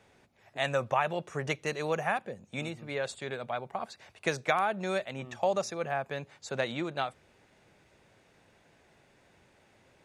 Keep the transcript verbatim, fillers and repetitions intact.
And the Bible predicted it would happen. You need mm-hmm. to be a student of Bible prophecy. Because God knew it, and he mm-hmm. told us it would happen so that you would not